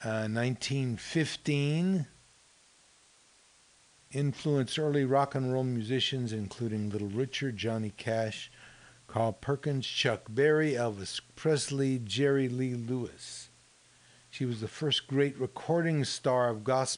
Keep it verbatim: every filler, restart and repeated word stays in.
Uh, nineteen fifteen. Influenced early rock and roll musicians including Little Richard, Johnny Cash, Carl Perkins, Chuck Berry, Elvis Presley, Jerry Lee Lewis. She was the first great recording star of gospel